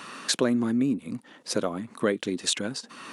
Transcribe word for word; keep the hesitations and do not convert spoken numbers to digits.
"Explain my meaning?" said I, greatly distressed.